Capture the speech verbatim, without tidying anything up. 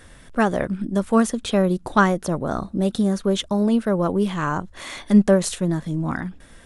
Brother, the force of charity quiets our will, making us wish only for what we have and thirst for nothing more.